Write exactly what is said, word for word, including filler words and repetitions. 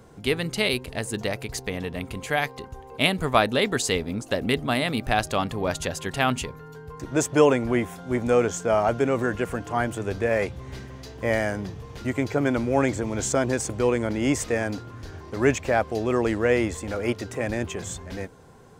give and take as the deck expanded and contracted, and provide labor savings that Mid-Miami passed on to Westchester Township. This building we've, we've noticed, uh, I've been over here at different times of the day, and you can come in the mornings and when the sun hits the building on the east end, the ridge cap will literally raise, you know, eight to ten inches. And it,